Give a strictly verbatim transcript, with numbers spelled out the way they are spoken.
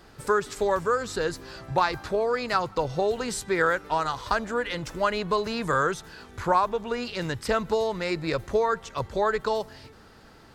First four verses, by pouring out the Holy Spirit on one hundred twenty believers, probably in the temple, maybe a porch, a portico.